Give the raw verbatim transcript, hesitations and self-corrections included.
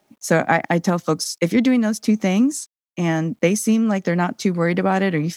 So I, I tell folks, if you're doing those two things and they seem like they're not too worried about it, or you